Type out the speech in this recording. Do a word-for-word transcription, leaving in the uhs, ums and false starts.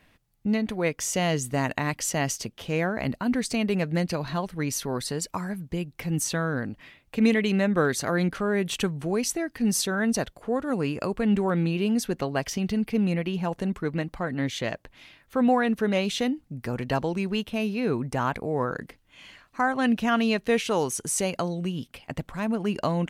Nintwick says that access to care and understanding of mental health resources are of big concern. Community members are encouraged to voice their concerns at quarterly open-door meetings with the Lexington Community Health Improvement Partnership. For more information, go to W E K U dot org. Harlan County officials say a leak at the privately owned